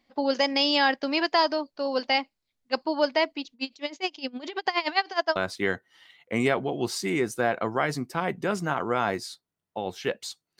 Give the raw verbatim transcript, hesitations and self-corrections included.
गप्पू बोलता है नहीं यार तुम ही बता दो, तो वो बोलता है, गप्पू बोलता है बीच बीच में से कि मुझे पता है, मैं बताता हूँ। Last year, and yet what we'll see is that a rising tide does not rise all ships.